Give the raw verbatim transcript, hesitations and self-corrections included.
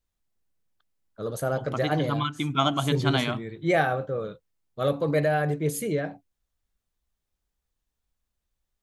Kalau masalah Oh, berarti kerjaan ya sama tim banget Mas ya di sana ya. sendiri-sendiri. Iya, betul. Walaupun beda divisi ya,